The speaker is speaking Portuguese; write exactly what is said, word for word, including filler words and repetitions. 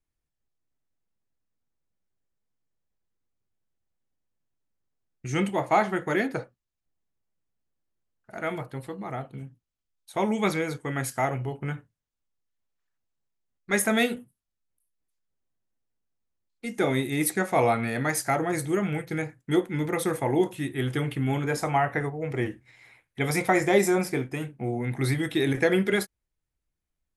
Junto com a faixa foi quarenta? Caramba, então foi barato, né? Só luvas mesmo, foi mais caro um pouco, né? Mas também, então, é é isso que eu ia falar, né? É mais caro, mas dura muito, né? Meu, meu professor falou que ele tem um kimono dessa marca que eu comprei. Ele falou assim que faz dez anos que ele tem. O, inclusive, o que ele até me emprestou.